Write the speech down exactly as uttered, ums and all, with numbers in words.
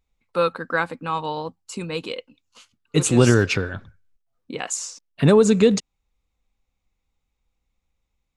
book or graphic novel to make it. It's is, literature. Yes. And it was a good